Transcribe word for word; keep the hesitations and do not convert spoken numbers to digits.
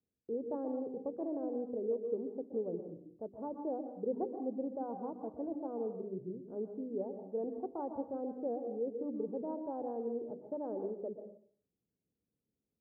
एतानि उपकरणानि प्रयोक्तुं शक्नुवन्ति। तथा च बृहत् मुद्रिताः पठनसामग्रीः, अङ्कीय ग्रन्थपाठकान् च, येषु बृहदाकाराणि अक्षराणि कल्